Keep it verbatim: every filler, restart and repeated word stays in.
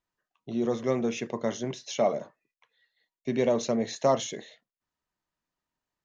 i rozglądał się po każdym strzale. Wybierał samych starszych.